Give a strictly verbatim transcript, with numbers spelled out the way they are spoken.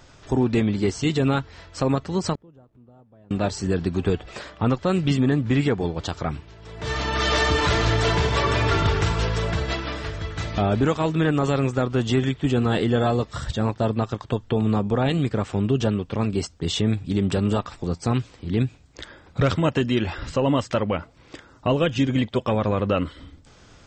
куруу демилгеси жана саламаттыкты сактоо жаатында баяндар сиздерди күтөт. Андыктан биз менен бирге болууга чакырам. Бирок алды менен назарыңыздарды жергиликтүү жана эл аралык жаңылыктардын акыркы топтомуна бурайын. Микрофонду жанында турган кесиптешим Илим Жанузаков узатсам. Илим. Рахмат Эдил, саламатсыздарбы? Алга жергиликтүү кабарлардан.